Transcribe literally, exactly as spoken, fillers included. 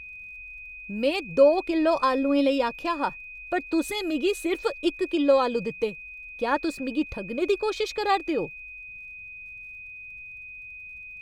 में दो किलो आलुएं लेई आखेआ हा पर तुसें मिगी सिर्फ इक किलो आलू दित्ते! क्या तुस मिगी ठग्गने दी कोशश करा 'रदे ओ?